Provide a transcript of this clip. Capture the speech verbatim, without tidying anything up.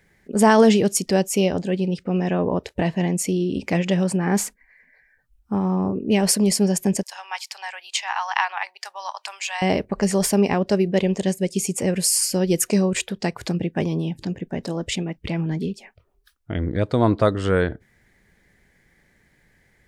Záleží od situácie, od rodinných pomerov, od preferencií každého z nás. Ja osobne som zastanca toho mať to na rodiča, ale áno, ak by to bolo o tom, že pokazilo sa mi auto, vyberiem teraz dvetisíc eur z detského účtu, tak v tom prípade nie. V tom prípade to lepšie mať priamo na dieťa. Ja to mám tak, že